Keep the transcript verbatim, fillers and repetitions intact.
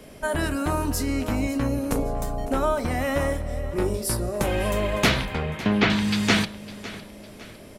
나를 움직이는 너의 미소